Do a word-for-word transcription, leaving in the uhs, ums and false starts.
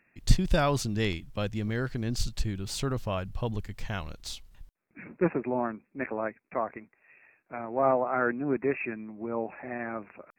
two thousand eight by the American Institute of Certified Public Accountants. This is Lauren Nicolai talking. Uh, while our new edition will have